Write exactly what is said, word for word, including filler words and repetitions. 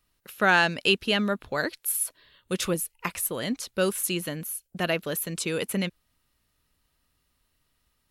from A P M Reports, which was excellent, both seasons that I've listened to. It's an